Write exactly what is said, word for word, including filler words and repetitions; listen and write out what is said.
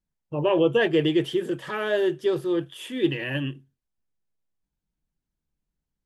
好吧，我再给你一个提示，他就说去年